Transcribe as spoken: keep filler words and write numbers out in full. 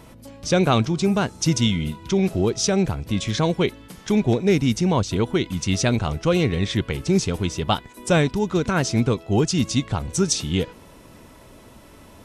香港驻京办积极与中国香港地区商会、中国内地经贸协会以及香港专业人士北京协会协办，在多个大型的国际及港资企业